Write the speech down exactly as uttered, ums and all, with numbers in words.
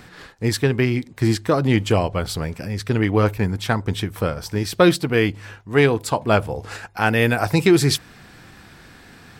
He's going to be, because he's got a new job or something, and he's going to be working in the Championship first. And he's supposed to be real top level. And in, I think it was his